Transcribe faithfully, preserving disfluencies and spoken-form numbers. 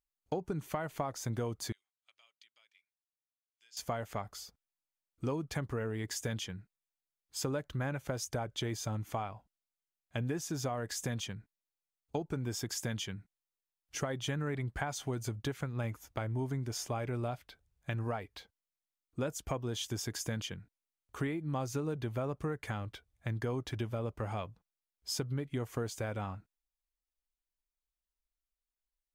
Open Firefox and go to About Debugging. This Firefox. Load temporary extension. Select manifest dot J S O N file. And this is our extension. Open this extension. Try generating passwords of different length by moving the slider left and right. Let's publish this extension. Create Mozilla developer account and go to Developer Hub. Submit your first add-on.